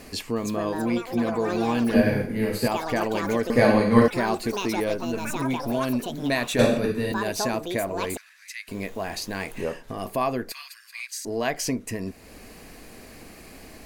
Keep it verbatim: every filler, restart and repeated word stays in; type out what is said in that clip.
is from uh, week number one, uh, you know, South Callaway, North Callaway. North Cal took the, uh, the week one matchup, but then uh, South Callaway taking it last night. Yep. Uh, Father Lexington